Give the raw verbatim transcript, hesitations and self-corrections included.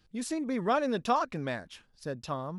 "You seem to be running the talking match," said Tom.